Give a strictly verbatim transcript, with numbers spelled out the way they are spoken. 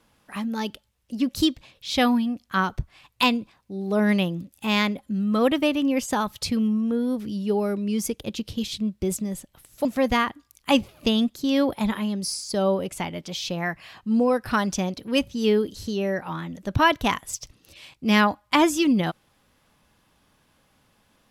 I'm like, you keep showing up and learning and motivating yourself to move your music education business forward. For that, I thank you, and I am so excited to share more content with you here on the podcast. Now, as you know,